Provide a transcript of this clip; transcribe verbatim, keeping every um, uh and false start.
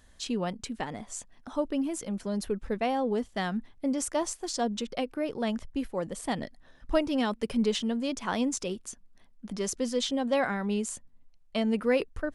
She went to Venice, hoping his influence would prevail with them, and discussed the subject at great length before the Senate, pointing out the condition of the Italian states, the disposition of their armies, and the great perplexity